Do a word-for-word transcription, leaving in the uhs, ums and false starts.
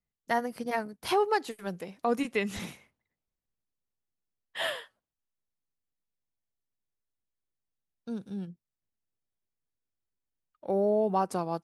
나는 그냥 태움만 주면 돼. 어디든. 응, 응. 오, 맞아, 맞아.